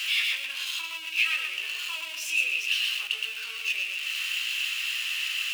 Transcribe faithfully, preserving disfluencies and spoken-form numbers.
And the whole canon, the whole series of Dodder Country.